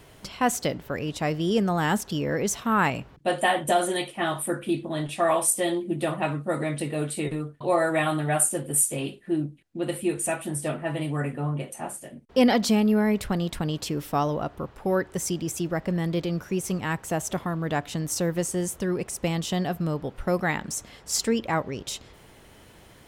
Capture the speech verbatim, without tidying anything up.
tested for H I V in the last year is high. But that doesn't account for people in Charleston who don't have a program to go to, or around the rest of the state who, with a few exceptions, don't have anywhere to go and get tested. In a January twenty twenty-two follow-up report, the C D C recommended increasing access to harm reduction services through expansion of mobile programs, street outreach,